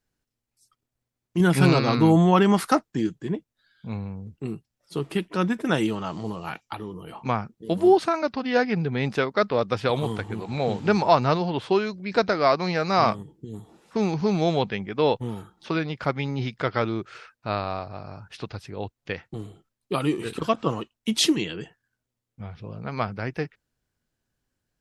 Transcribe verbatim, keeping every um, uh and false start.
皆さん方はどう思われますかって言ってね。うん。うん。そう、結果出てないようなものがあるのよ。まあ、お坊さんが取り上げんでもええんちゃうかと私は思ったけども、うんうんうん、でも、あ、なるほど、そういう見方があるんやな、うんうん、ふん、ふんも思うてんけど、うん、それに過敏に引っかかる、あ人たちがおって。うん。いや、あれ、引っかかったのはいち名やで。まあ、そうだな。まあ、大体、